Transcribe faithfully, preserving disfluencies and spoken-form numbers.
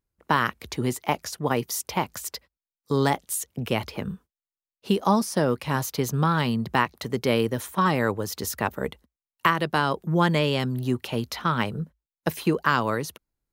back to his ex-wife's text, "Let's get him." He also cast his mind back to the day the fire was discovered, at about one a.m. U K time, a few hours